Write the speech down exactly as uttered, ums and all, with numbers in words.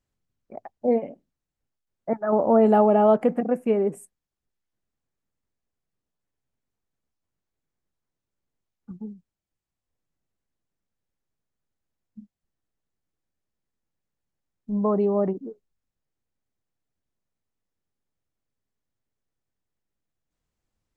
Eh, elabo- ¿o elaborado a qué te refieres? Ujú. Bori bori.